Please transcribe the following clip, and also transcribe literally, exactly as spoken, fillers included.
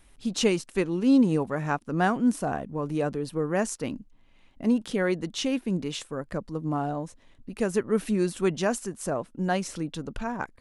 He chased Fidolini over half the mountainside while the others were resting, and he carried the chafing dish for a couple of miles because it refused to adjust itself nicely to the pack.